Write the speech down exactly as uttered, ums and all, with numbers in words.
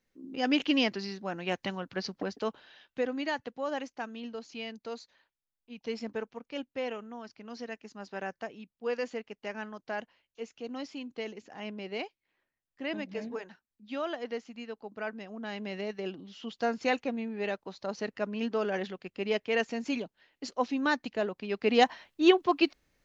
y a mil quinientos dices, bueno, ya tengo el presupuesto, pero mira, te puedo dar esta mil doscientos y te dicen, pero ¿por qué el pero? No, es que no será que es más barata y puede ser que te hagan notar, es que no es Intel, es A M D. Créeme que es Ujú. buena. Yo la- he decidido comprarme una A M D del sustancial que a mí me hubiera costado cerca mil dólares, lo que quería, que era sencillo. Es ofimática lo que yo quería y un poquito